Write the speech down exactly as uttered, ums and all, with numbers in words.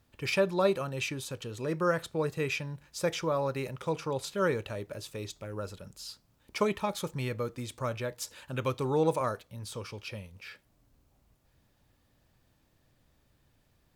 to shed light on issues such as labor exploitation, sexuality, and cultural stereotype as faced by residents. Choi talks with me about these projects and about the role of art in social change.